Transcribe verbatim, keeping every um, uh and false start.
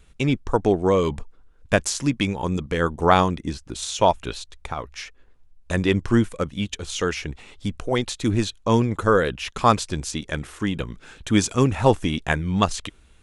any purple robe, that sleeping on the bare ground is the softest couch. And in proof of each assertion, he points to his own courage, constancy, and freedom, to his own healthy and muscular